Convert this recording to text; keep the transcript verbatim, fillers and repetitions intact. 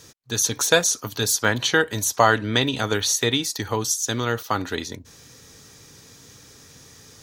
The success of this venture inspired many other cities to host similar fundraising.